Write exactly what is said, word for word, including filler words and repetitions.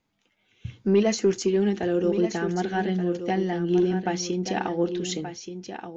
Mila zortziehun eta laurogeita hamargarren urtean langileen pazientzia agortu zen.